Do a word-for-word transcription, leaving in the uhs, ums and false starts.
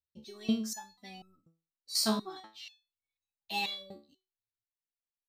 doing something so much, and